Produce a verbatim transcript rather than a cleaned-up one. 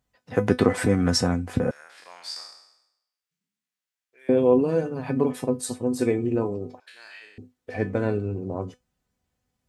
تحب تروح فين مثلا في فرنسا؟ إيه والله أنا بحب أروح فرنسا. فرنسا جميلة وبحب أنا المناظر